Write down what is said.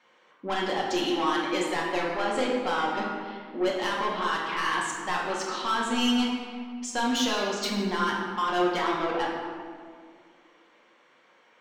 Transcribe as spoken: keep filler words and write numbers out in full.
wanted to update you on is that there was a bug with Apple Podcasts that was causing some shows to not auto-download